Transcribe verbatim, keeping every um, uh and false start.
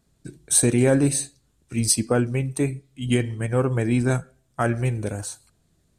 Cereales, principalmente y en menor medida almendras.